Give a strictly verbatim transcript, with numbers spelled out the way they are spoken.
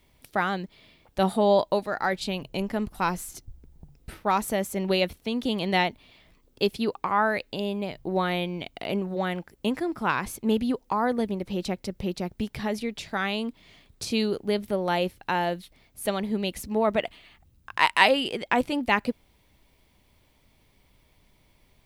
from the whole overarching income class process and way of thinking, in that if you are in one in one income class, maybe you are living to paycheck to paycheck because you're trying to live the life of someone who makes more. But I I, I think that could